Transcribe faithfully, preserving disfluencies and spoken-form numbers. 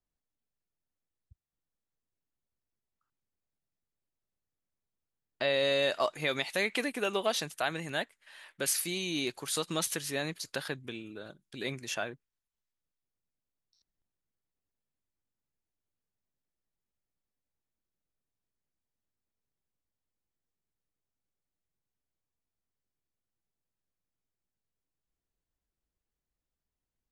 اه آه، هي محتاجة كده كده لغة عشان تتعامل هناك. بس في كورسات ماسترز يعني بتتاخد بال بالانجلش عادي.